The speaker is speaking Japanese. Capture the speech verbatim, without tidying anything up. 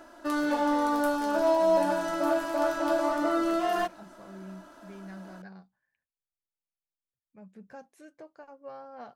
遊びながら。ま、部活とかは